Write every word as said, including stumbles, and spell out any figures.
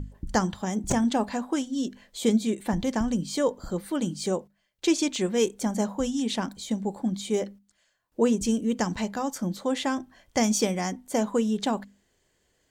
党团将召开会议，选举反对党领袖和副领袖，这些职位将在会议上宣布空缺。我已经与党派高层磋商，但显然在会议召开